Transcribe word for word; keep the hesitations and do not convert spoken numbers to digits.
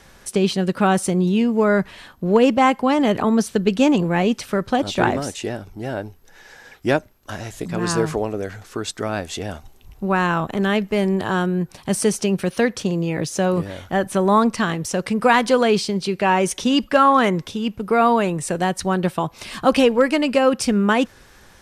Station of the Cross, and you were way back when at almost the beginning, right, for pledge uh, drives? Pretty much, yeah, yeah, yep. I think wow. I was there for one of their first drives, yeah. Wow, and I've been um, assisting for thirteen years, so yeah. that's a long time. So congratulations, you guys. Keep going, keep growing. So that's wonderful. Okay, we're going to go to Mike.